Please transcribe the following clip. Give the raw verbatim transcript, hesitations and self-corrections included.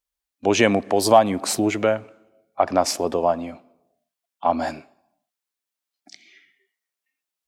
Božiemu pozvaniu k službe a k nasledovaniu. Amen.